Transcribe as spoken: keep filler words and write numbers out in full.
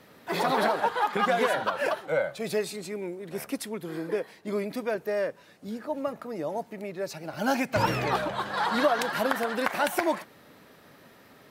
잠깐만, 잠깐만. 그렇게 하겠습니다. 네. 저희 제시 지금 이렇게 스케치북을 들어줬는데 이거 인터뷰할 때 이것만큼은 영업 비밀이라 자기는 안 하겠다고 했어요. 이거 아니면 다른 사람들이 다 써먹.